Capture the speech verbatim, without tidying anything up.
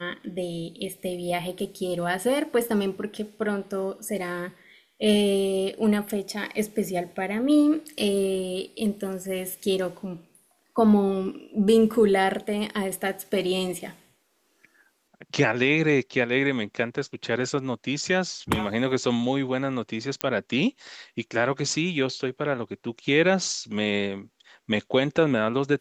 de este viaje que quiero hacer, pues también porque pronto será eh, una fecha especial para mí, eh, entonces quiero com- como vincularte a esta experiencia. Qué alegre, qué alegre, me encanta escuchar esas noticias. Me imagino que son muy buenas noticias para ti. Y claro que sí, yo estoy para lo que tú quieras. Me, me cuentas, me das los detalles